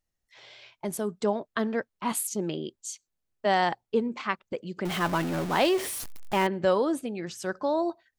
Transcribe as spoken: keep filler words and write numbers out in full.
And so don't underestimate the impact that you can have on your life and those in your circle